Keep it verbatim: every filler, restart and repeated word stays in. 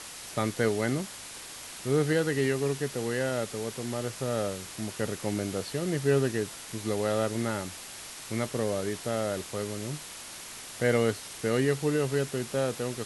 bastante bueno. Entonces fíjate que yo creo que te voy a, te voy a tomar esa como que recomendación y fíjate que pues le voy a dar una, una probadita al juego, ¿no? Pero este, oye Julio, fíjate, ahorita tengo que